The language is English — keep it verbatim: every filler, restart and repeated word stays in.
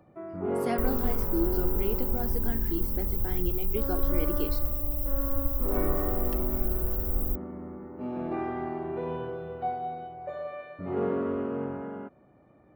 Several high schools operate across the country specifying in agriculture education.